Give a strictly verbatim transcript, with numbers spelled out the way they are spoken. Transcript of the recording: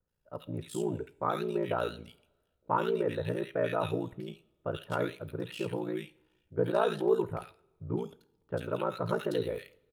अपनी सूंड पानी में डाल दी। पानी में लहरें पैदा हो उठी, परछाई अदृश्य हो गई। गजराज बोल उठा, दूत चंद्रमा कहाँ चले गए?